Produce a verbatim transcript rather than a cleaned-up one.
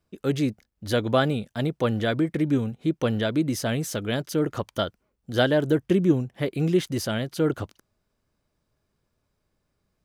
अजीत, जगबानी आनी पंजाबी ट्रिब्यून हीं पंजाबी दिसाळीं सगळ्यांत चड खपतात, जाल्यार द ट्रिब्यून हें इंग्लीश दिसाळें चड खप